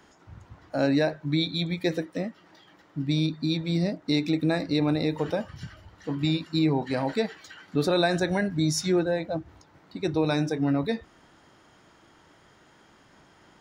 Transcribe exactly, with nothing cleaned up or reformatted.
या B E भी कह सकते हैं, बी ई भी है, एक लिखना है, ए माने एक होता है, तो बी ई हो गया। ओके, दूसरा लाइन सेगमेंट बी सी हो जाएगा। ठीक है, दो लाइन सेगमेंट। ओके,